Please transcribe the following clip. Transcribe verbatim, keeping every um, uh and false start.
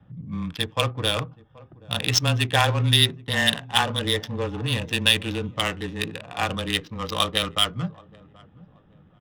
उम्, चाहिँ फरक कुरा हो। अ, यसमा चाहिँ कार्बनले त्यहाँ आरमा रिएक्सन गर्छ भने यहाँ चाहिँ नाइट्रोजन पार्टले चाहिँ आरमा रिएक्सन गर्छ अल्काइल पार्टमा।